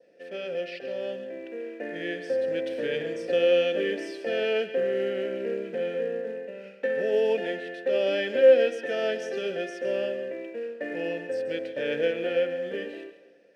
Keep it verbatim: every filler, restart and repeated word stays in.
Verstand ist mit Finsternis verhüllt, wo nicht deines Geistes Hand uns mit hellem Licht